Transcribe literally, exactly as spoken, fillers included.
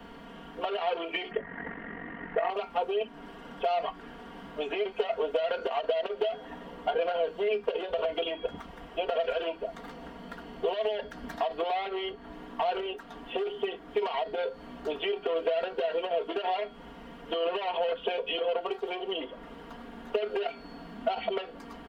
magacaadu wasiirka saalax xabiib jaamac wasiirka wasaaradda cadaaladda arrimaha diinta iyo dhaqangelinta iyo dhaqan celinta labo cabdulaahi cali xirsi timacadde wasiirka wasaaradda arrimaha gudaha dowladaha hoose iyo horumarka reer miyiga saddex axmed